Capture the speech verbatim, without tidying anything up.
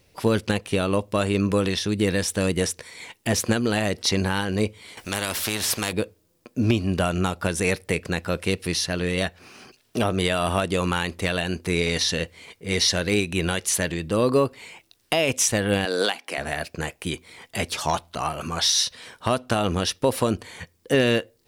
volt neki a Lopahimból, és úgy érezte, hogy ezt, ezt nem lehet csinálni, mert a Fierce meg mindannak az értéknek a képviselője, ami a hagyományt jelenti, és, és a régi nagyszerű dolgok, egyszerűen lekevert neki egy hatalmas, hatalmas pofon. Ö,